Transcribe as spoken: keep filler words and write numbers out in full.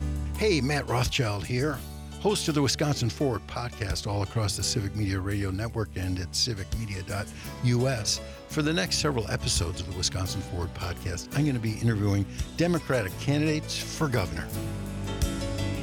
Hey, Matt Rothschild here, host of the Wisconsin Forward podcast all across the Civic Media Radio Network and at civic media dot U S. For the next several episodes of the Wisconsin Forward podcast, I'm going to be interviewing Democratic candidates for governor.